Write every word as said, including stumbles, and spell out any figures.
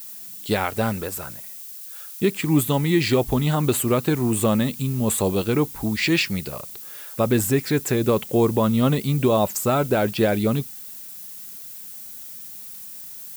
گردن بزنه. یک روزنامه ژاپنی هم به صورت روزانه این مسابقه رو پوشش میداد و به ذکر تعداد قربانیان این دو افسر در جریان